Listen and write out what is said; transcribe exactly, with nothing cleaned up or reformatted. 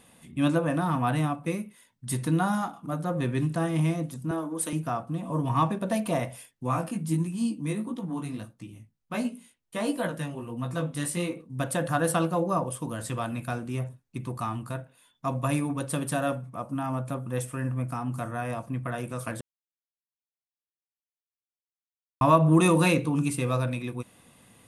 ये मतलब है ना हमारे यहाँ पे जितना मतलब विभिन्नताएं हैं, जितना वो सही कहा आपने। और वहां पे पता है क्या है, वहां की जिंदगी मेरे को तो बोरिंग लगती है भाई। क्या ही करते हैं वो लोग, मतलब जैसे बच्चा अठारह साल का हुआ उसको घर से बाहर निकाल दिया कि तू काम कर। अब भाई वो बच्चा बेचारा अपना मतलब रेस्टोरेंट में काम कर रहा है, अपनी पढ़ाई का खर्चा, माँ बाप बूढ़े हो गए तो उनकी सेवा करने के लिए कोई